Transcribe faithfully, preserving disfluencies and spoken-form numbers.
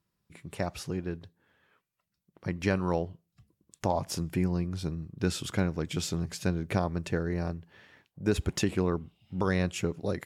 encapsulated my general thoughts and feelings, and this was kind of like just an extended commentary on this particular branch of like